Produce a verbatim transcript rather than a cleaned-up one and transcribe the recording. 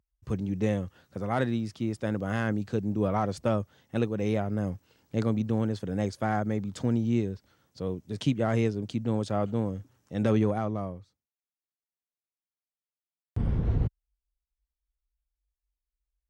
putting you down. Because a lot of these kids standing behind me couldn't do a lot of stuff. And look where they are now. They're going to be doing this for the next five, maybe twenty years. So just keep y'all heads up and keep doing what y'all doing. N W O Outlaws.